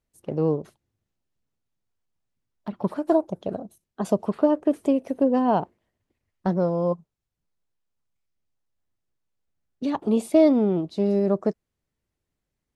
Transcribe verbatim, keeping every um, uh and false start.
ですけど、あれ告白だったっけな。あ、そう、告白っていう曲が、あのーいや、にせんじゅうろく、